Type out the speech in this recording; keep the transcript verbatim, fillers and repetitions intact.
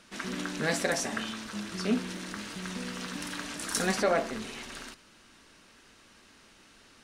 nuestra sal, ¿sí? Con esto va a tener.